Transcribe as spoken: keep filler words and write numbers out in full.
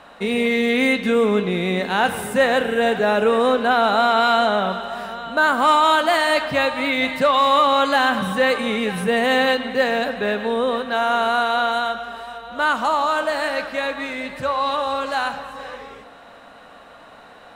میدونی از سر درونم محاله که بی تو لحظه ای زنده بمونم، محاله که بی تو لحظه